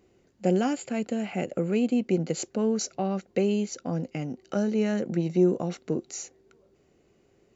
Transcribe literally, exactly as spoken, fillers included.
The last title had already been disposed of based on an earlier review of books.